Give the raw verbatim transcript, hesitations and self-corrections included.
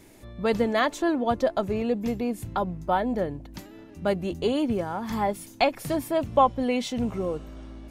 where the natural water availability is abundant, but the area has excessive population growth,